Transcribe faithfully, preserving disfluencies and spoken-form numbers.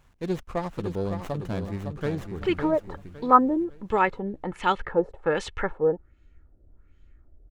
It is profitable and sometimes even praiseworthy. Click London, Brighton and South Coast first preference.